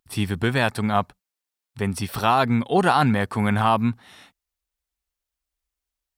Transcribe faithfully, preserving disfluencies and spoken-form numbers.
positive Bewertung ab. Wenn Sie Fragen oder Anmerkungen haben,